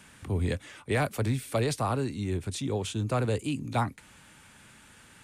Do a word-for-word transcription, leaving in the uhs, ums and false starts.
på her. Og jeg, for, det, for det jeg startede i, for ti år siden, der har det været en lang